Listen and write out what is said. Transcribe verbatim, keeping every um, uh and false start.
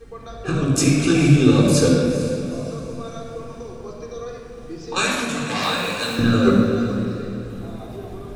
How deeply he loves her. I want to buy another